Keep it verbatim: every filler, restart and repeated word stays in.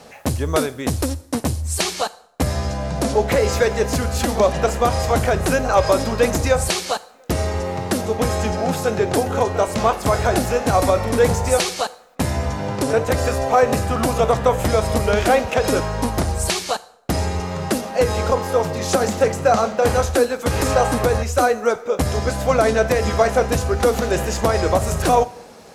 Gib mal den Beat. Super. Okay, ich werd jetzt YouTuber. Das macht zwar keinen Sinn, aber du denkst dir super. Du bringst die Moves in den Bunker. Das macht zwar keinen Sinn, aber du denkst dir super. Dein Text ist peinlich, du Loser, doch dafür hast du ne Reinkette. Super. Ey, wie kommst du auf die Scheißtexte? An deiner Stelle würd ich's lassen, wenn ich's einrappe. Du bist wohl einer, der die Weisheit nicht mit Löffeln isst. Ich meine, was ist traurig?